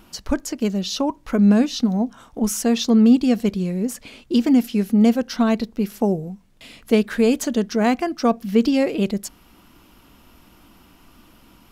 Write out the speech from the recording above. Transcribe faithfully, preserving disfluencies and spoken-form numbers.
to put together short promotional or social media videos, even if you've never tried it before. They created a drag and drop video editor